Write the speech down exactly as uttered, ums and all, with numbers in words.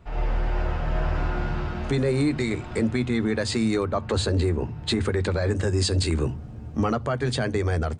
പിന്നെ ഈ deal N P T വിയുടെ CEO doctor സഞ്ജീവും chief editor Arundhati സഞ്ജീവും മണപ്പാട്ടിൽ ചാണ്ടിയുമായി നടത്തി.